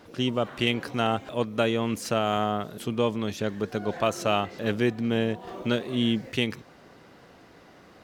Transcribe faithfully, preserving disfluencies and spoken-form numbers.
Tkliwa, piękna, oddająca cudowność jakby tego pasa wydmy, no i piękna